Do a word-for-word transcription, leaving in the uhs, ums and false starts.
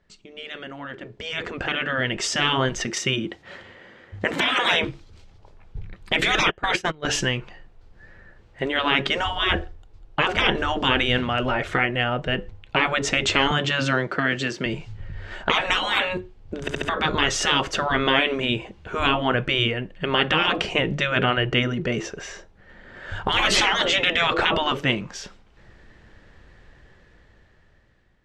You need them in order to be a competitor and excel and succeed. And finally, if you're that person listening and you're like, you know what, I've got nobody in my life right now that I would say challenges or encourages me. I have no one there but myself to remind me who I want to be, and, and my dog can't do it on a daily basis. I want to challenge you to do a couple of things.